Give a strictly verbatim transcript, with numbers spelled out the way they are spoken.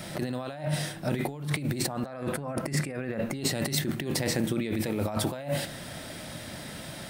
देने वाला है। रिकॉर्ड की भी शानदार, अड़तीस की एवरेज रहती है, सैंतीस फिफ्टी और छह सेंचुरी अभी तक लगा चुका है।